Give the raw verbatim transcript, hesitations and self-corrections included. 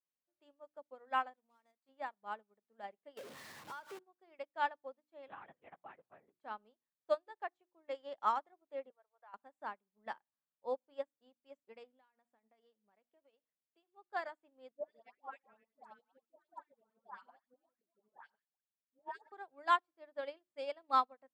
திமுக பொருளாளருமான D R Balu விடுத்துள்ள அறிக்கையில், அதிமுக இடைக்கால பொதுச் செயலாளர் எடப்பாடி பழனிசாமி சொந்த கட்சிக்குள்ளேயே ஆதரவு தேடி வருவதாக சாடியுள்ளார். ஓபிஎஸ் இபிஎஸ் இடையிலான சண்டையை மறைக்கவே திமுக அரசின் மீது உள்ளாட்சி தேர்தலில் சேலம் மாவட்டத்தில்